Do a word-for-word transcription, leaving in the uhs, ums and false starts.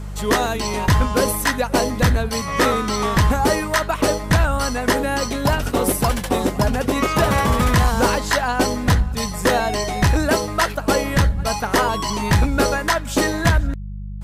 شوية بس دي عندنا بالدنيا. ايوه بحبها وانا من اجلها خصمت البنات التانية. بعشقها لما بتتزارب، لما تعيط بتعاجني، ما بنامش الا